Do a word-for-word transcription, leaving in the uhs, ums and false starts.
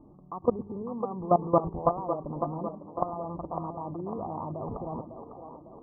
Aku di sini membuat dua pola ya teman-teman. Pola yang pertama tadi uh, ada ukiran